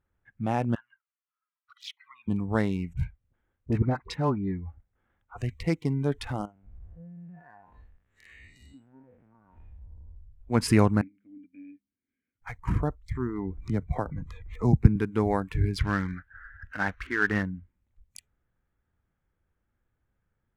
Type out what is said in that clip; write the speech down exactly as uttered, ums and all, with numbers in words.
Madmen would scream and rave. They would not tell you how they'd taken their time. Once the old man was going to bed, I crept through the apartment, opened a door to his room, and I peered in.